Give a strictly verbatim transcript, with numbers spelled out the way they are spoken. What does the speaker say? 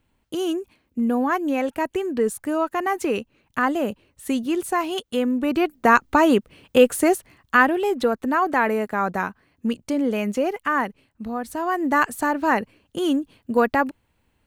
ᱤᱧ ᱱᱚᱶᱟ ᱧᱮᱞ ᱠᱟᱛᱮᱧ ᱨᱟᱹᱥᱠᱟᱹ ᱟᱠᱟᱱᱟ ᱡᱮ ᱟᱞᱮ ᱥᱤᱜᱤᱞ ᱥᱟᱹᱦᱤᱡ ᱮᱢᱵᱮᱰᱰᱮᱰ ᱫᱟᱜ ᱯᱟᱭᱤᱯ ᱮᱠᱥᱮᱥ ᱟᱨᱚ ᱞᱮ ᱡᱚᱛᱱᱟᱣ ᱫᱟᱲᱮ ᱠᱟᱣᱫᱟ ᱾ ᱢᱤᱫᱴᱟᱝ ᱞᱮᱸᱡᱮᱨ ᱟᱨ ᱵᱷᱚᱨᱥᱟᱣᱟᱱ ᱫᱟᱜ ᱥᱟᱨᱵᱷᱟᱨ ᱤᱧ ᱜᱚᱴᱟᱵᱩᱴᱟᱹ